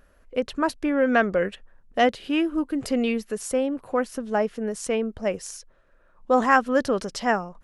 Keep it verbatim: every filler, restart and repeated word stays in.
It must be remembered that he who continues the same course of life in the same place will have little to tell